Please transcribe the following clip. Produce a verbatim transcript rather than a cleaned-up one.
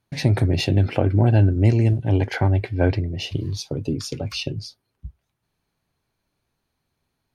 The Election Commission employed more than a million electronic voting machines for these elections.